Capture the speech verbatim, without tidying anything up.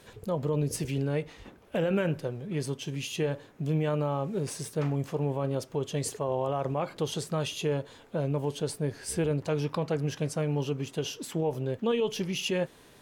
obrony cywilnej. Elementem jest oczywiście wymiana systemu informowania społeczeństwa o alarmach. To szesnaście nowoczesnych syren, także kontakt z mieszkańcami może być też słowny. No i oczywiście